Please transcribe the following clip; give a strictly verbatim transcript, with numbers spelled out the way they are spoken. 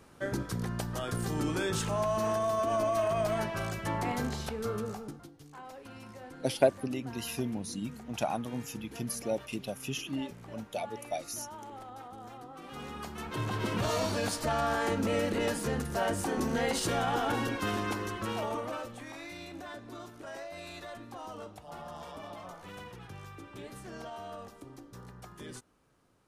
My foolish heart. Er schreibt gelegentlich Filmmusik, unter anderem für die Künstler Peter Fischli und David Reichs.